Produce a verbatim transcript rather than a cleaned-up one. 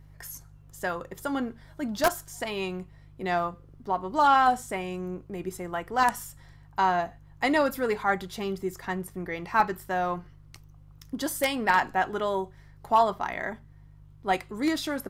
So if someone, like just saying, you know, blah, blah, blah, saying, maybe say like less. Uh, I know it's really hard to change these kinds of ingrained habits though. Just saying that, that little qualifier, like reassures the